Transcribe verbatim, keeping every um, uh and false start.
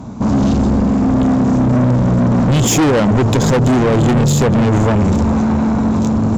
Ничего, будто ходила в юнисерной ванне.